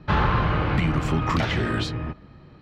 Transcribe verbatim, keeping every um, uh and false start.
Beautiful creatures.